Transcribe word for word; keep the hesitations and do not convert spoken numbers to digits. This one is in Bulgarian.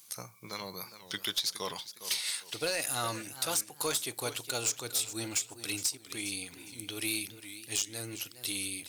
Дано да приключи скоро. Добре, а, това спокойствие, което казваш, което си го имаш по принцип и дори ежедневното ти